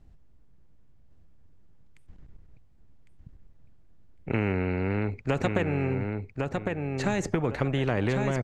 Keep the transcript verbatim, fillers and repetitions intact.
อืมแล้วถ้าเป็นแล้วถ้าเป็นใช่สปิลเบิร์กทำดีหลายเรื่องมาก